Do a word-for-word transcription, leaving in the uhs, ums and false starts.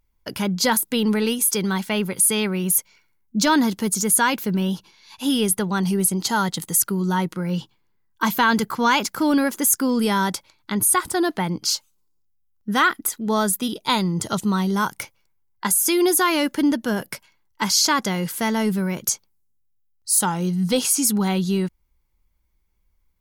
had just been released in my favourite series. John had put it aside for me. He is the one who is in charge of the school library. I found a quiet corner of the schoolyard and sat on a bench. That was the end of my luck. As soon as I opened the book, a shadow fell over it. So this is where you...